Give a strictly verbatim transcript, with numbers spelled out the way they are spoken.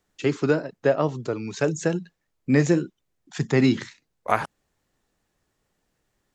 شايفه ده ده افضل مسلسل نزل في التاريخ.